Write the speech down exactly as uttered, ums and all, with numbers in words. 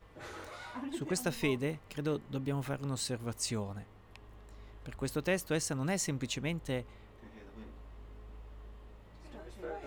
Su questa fede credo dobbiamo fare un'osservazione. Per questo testo essa non è semplicemente